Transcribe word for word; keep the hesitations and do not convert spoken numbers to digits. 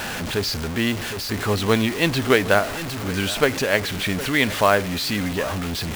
in place of the b, because when you integrate that with respect to x between three and five, you see we get one hundred seventy-five.